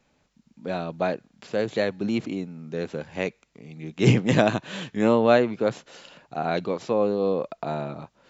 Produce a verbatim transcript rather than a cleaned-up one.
ya but seriously I believe in there's a hack in the game ya you know why because uh I got saw uh